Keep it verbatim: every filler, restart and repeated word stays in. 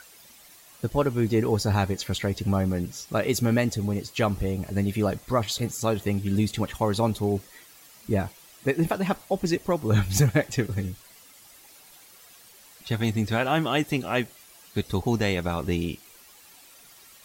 the Podoboo did also have its frustrating moments. Like, its momentum when it's jumping, and then if you, like, brush against the side of things, you lose too much horizontal. Yeah. In fact, they have opposite problems, effectively. Do you have anything to add? I'm, I think I could talk all day about the